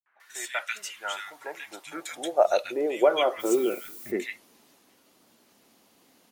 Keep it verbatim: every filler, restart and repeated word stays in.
C'est parti d'un complexe de deux tours appelé Wallenpeuls.